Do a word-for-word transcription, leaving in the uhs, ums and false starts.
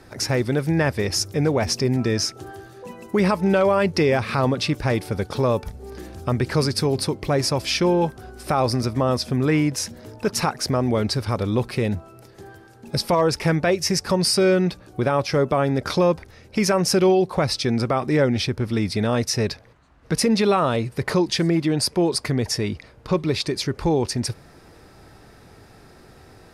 Haven of Nevis in the West Indies. We have no idea how much he paid for the club, and because it all took place offshore, thousands of miles from Leeds, the taxman won't have had a look in. As far as Ken Bates is concerned, with Outro buying the club, he's answered all questions about the ownership of Leeds United. But in July, the Culture, Media and Sports Committee published its report into